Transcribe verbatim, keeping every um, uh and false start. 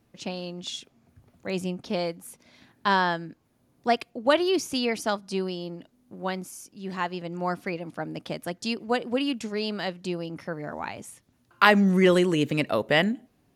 change, raising kids. Um, like, what do you see yourself doing once you have even more freedom from the kids? Like, do you what what do you dream of doing career wise? I'm really leaving it open.